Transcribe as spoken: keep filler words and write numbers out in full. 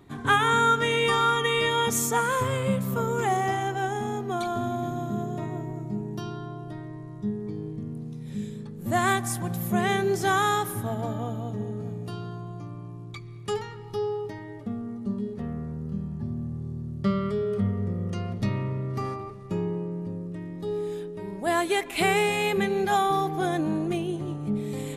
I'll be on your side forevermore. That's what friends are for. Well, you came and opened me